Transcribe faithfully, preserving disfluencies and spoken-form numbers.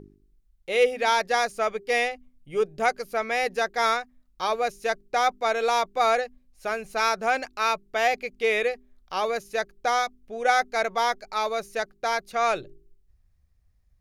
एहि राजासबकेँ युद्धक समय जकाँ आवश्यकता पड़लापर संसाधन आ पैक केर आवश्यकता पूरा करबाक आवश्यकता छल।